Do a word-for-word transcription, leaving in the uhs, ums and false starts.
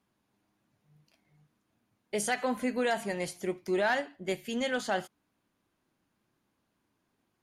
Esa configuración estructural define los alcenos.